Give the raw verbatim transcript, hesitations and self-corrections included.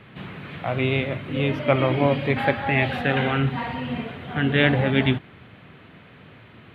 और ये ये इसका लोगो आप देख सकते हैं Excel one hundred heavy duty